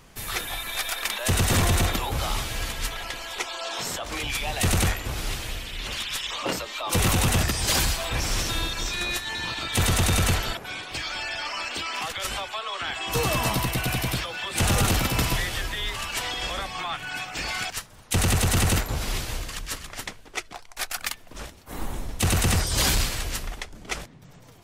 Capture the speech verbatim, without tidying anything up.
सब मिल गया लाइफ में, बस अब काम होना है। अगर सफल होना है तो गुस्सा, बेइज्जती और अपमान।